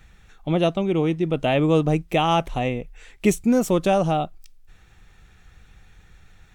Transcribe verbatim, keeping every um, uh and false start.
और मैं चाहता हूँ कि रोहित ही बताए, बिकॉज भाई क्या था ये, किसने सोचा था